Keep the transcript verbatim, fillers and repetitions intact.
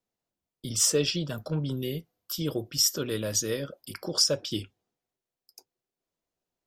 Il s'agit d'un combiné tir au pistolet laser et course à pied.